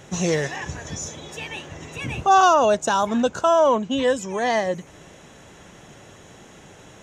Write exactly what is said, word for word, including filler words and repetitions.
Here. Jimmy, Jimmy. Oh, it's Alvin the Cone. He is red.